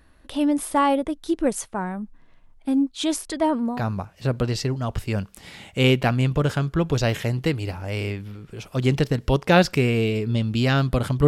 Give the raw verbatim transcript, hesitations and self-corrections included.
came inside the keeper's farm. And just that moment... Canva, esa podría ser una opción. Eh, también, por ejemplo, pues hay gente, mira, eh, oyentes del podcast que me envían, por ejemplo,